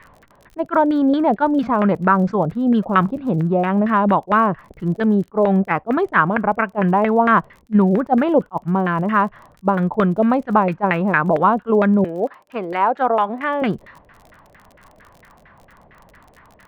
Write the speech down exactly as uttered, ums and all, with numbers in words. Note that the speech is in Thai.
ในกรณีนี้เนี่ยก็มีชาวเน็ตบางส่วนที่มีความคิดเห็นแย้งนะคะบอกว่าถึงจะมีกรงแต่ก็ไม่สามารถรับประกันได้ว่าหนูจะไม่หลุดออกมานะคะบางคนก็ไม่สบายใจค่ะบอกว่ากลัวหนูเห็นแล้วจะร้องไห้